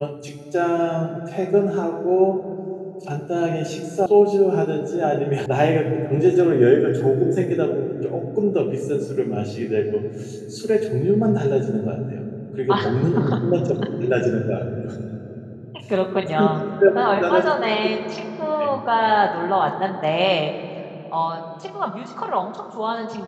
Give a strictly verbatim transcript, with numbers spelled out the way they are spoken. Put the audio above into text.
어 직장 퇴근하고 간단하게 식사 소주 하든지 아니면 나이가 경제적으로 여유가 조금 생기다 보면 쪼끔 더 비싼 술을 마시게 되고 술의 종류만 달라지는 것 같아요. 그리고 먹는 음식만 쪼끔 달라지는 것 같고. 그렇군요. 저 얼마 전에 네. 친구가 놀러 왔는데 어 친구가 뮤지컬을 엄청 좋아하는 친구